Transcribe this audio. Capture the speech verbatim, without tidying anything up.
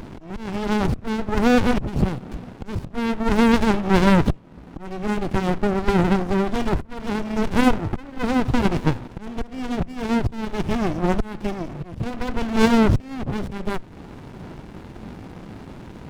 وهذا الأسباب وهذا الحساب أسباب وهذا المهات، ولذلك يقول الله عز وجل اصبرهم الأرض كلها تاركة والذين فيها صالحين، ولكن بسبب المعاصي فسدت.